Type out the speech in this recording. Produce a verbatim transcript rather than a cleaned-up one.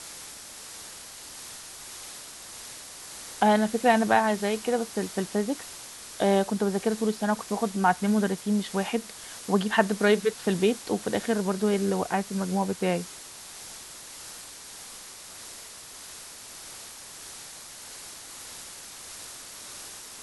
انا فكره انا بقى زي كده، بس في الفيزيكس آه كنت بذاكرها طول السنه، وكنت باخد مع اتنين مدرسين مش واحد، واجيب حد برايفت في البيت، وفي الاخر برضو هي اللي وقعت المجموع بتاعي.